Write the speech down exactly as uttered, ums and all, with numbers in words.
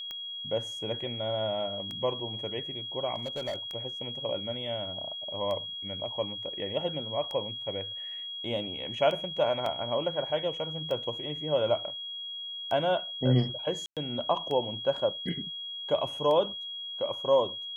بس لكن انا برضو متابعتي للكرة عامة، لا كنت بحس منتخب المانيا هو من اقوى المنتخب، يعني واحد من اقوى المنتخبات. يعني مش عارف انت، انا انا هقول لك على حاجة مش عارف انت بتوافقني فيها ولا لا. انا مم. بحس ان اقوى منتخب كافراد كافراد